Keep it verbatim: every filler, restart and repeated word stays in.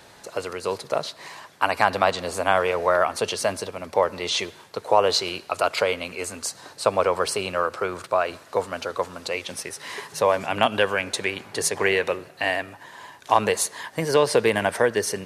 as a result of that. And I can't imagine a scenario where, on such a sensitive and important issue, the quality of that training isn't somewhat overseen or approved by government or government agencies. So I'm, I'm not endeavouring to be disagreeable um, on this. I think there's also been, and I've heard this in,